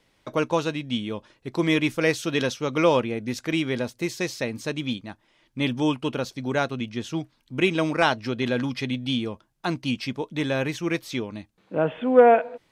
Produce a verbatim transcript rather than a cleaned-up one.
qualcosa di Dio, è come il riflesso della sua gloria e descrive la stessa essenza divina. Nel volto trasfigurato di Gesù brilla un raggio della luce di Dio, anticipo della risurrezione. La sua